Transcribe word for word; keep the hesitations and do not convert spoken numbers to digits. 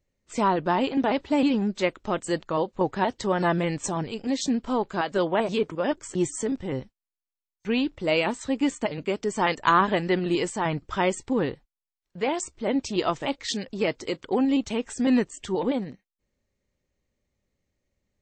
Zahlbeiten by playing jackpots at Go Poker tournaments on Ignition Poker. The way it works is simple. Three players register and get assigned a randomly assigned prize pool. There's plenty of action, yet it only takes minutes to win.